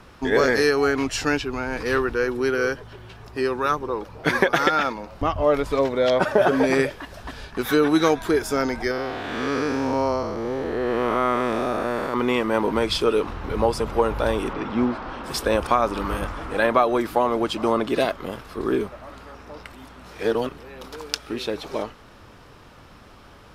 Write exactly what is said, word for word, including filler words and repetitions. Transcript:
Yeah. But Edwin in the trenches, man, every day with us. He a rapper though. We behind him. My artist over there, man. You feel we gonna put something together. Coming in, man, but make sure that the most important thing is the youth and staying positive, man. It ain't about where you from and what you're doing to get at, man. For real. Head on. Appreciate you, Paul.